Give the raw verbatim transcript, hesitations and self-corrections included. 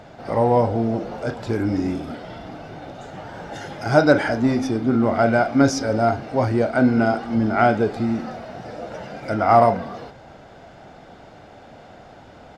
رواه الترمذي. هذا الحديث يدل على مسألة، وهي أن من عادة العرب